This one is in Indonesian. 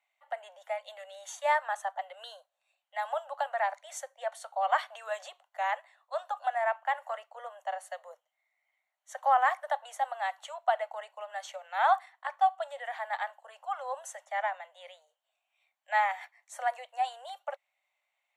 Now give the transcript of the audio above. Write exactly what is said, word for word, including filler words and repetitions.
pendidikan Indonesia masa pandemi. Namun bukan berarti setiap sekolah diwajibkan untuk menerapkan kurikulum tersebut. Sekolah tetap bisa mengacu pada kurikulum nasional atau penyederhanaan kurikulum secara mandiri. Nah, selanjutnya ini per-